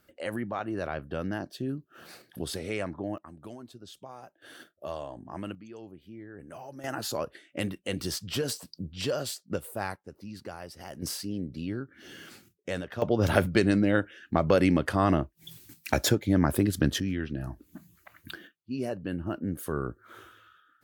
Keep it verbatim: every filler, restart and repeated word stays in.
Everybody that I've done that to will say, hey, I'm going, I'm going to the spot. Um, I'm going to be over here. And oh man, I saw it. And, and just, just, just the fact that these guys hadn't seen deer, and the couple that I've been in there, my buddy Makana, I took him, I think it's been two years now. He had been hunting for